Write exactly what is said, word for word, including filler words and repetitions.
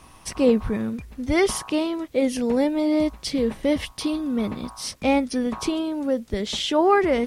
Escape room. This game is limited to fifteen minutes, and the team with the shortest